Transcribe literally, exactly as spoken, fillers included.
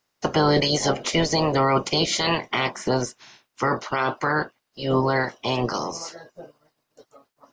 Possibilities of choosing the rotation axes for proper Euler angles.